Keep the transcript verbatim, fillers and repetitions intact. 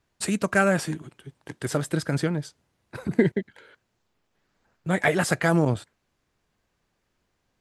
Sí, tocadas, sí, te, te sabes tres canciones. No, ahí ahí las sacamos.